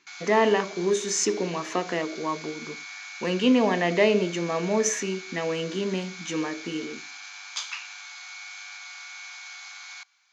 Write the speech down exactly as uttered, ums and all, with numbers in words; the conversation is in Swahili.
mjadala kuhusu siku mwafaka ya kuabudu. Wengine wanadai ni Jumamosi na wengine Jumapili.